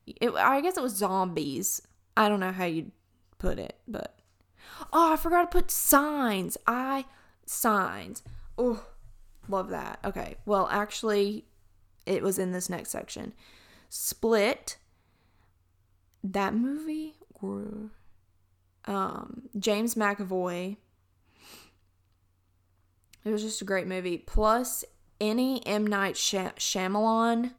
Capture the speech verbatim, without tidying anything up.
It, I guess it was zombies. I don't know how you'd put it, but... Oh, I forgot to put signs. I... Signs. Oh, love that. Okay, well, actually, it was in this next section. Split. That movie... Um, James McAvoy. It was just a great movie. Plus, any M. Night Shy- Shyamalan